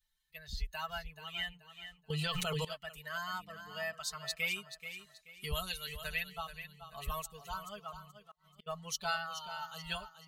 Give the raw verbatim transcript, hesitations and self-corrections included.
que necessitaven i volien un lloc per poder patinar, per poder passar amb skate, i bueno, des de l'Ajuntament vam, els vam escoltar, no? I vam, i vam buscar el lloc